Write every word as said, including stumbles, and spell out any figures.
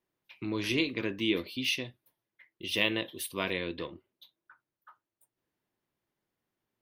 Možje gradijo hiše, žene ustvarjajo dom.